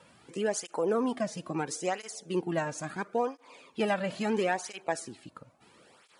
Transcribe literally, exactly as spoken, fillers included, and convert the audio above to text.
Actividades económicas y comerciales vinculadas a Japón y a la región de Asia y Pacífico.